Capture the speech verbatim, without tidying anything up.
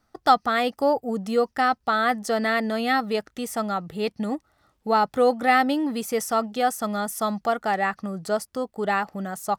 म तपाईँको उद्योगका पाँचजना नयाँ व्यक्तिसँग भेट्नु वा प्रोग्रामिङ विशेषज्ञसँग सम्पर्क राख्नु जस्तो कुरा हुन सक्छ।